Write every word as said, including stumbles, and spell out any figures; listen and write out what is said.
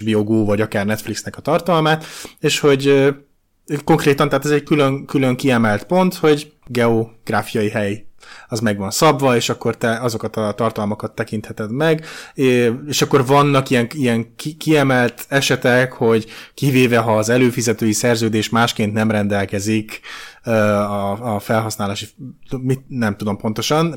bé o Go, vagy akár Netflixnek a tartalmát, és hogy konkrétan, tehát ez egy külön, külön kiemelt pont, hogy geográfiai hely az meg van szabva, és akkor te azokat a tartalmakat tekintheted meg, és akkor vannak ilyen, ilyen kiemelt esetek, hogy kivéve, ha az előfizetői szerződés másként nem rendelkezik a, a felhasználási, mit, nem tudom pontosan,